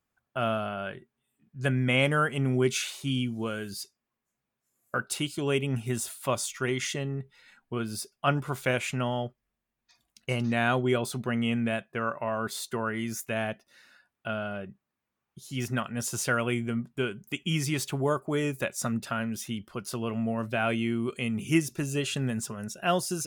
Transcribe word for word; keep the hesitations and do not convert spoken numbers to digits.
uh, the manner in which he was articulating his frustration was unprofessional. And now we also bring in that there are stories that uh, he's not necessarily the, the, the easiest to work with, that sometimes he puts a little more value in his position than someone else's